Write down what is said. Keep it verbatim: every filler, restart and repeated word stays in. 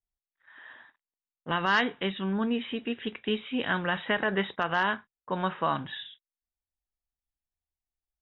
La vall és un municipi fictici amb la serra d'Espadà com a fons.